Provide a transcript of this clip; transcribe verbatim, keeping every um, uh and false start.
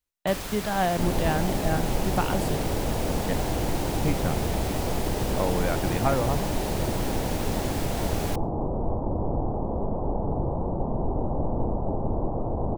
at det, der er moderne, er bevarelse. Ja, helt klart. Og ja, vi har jo haft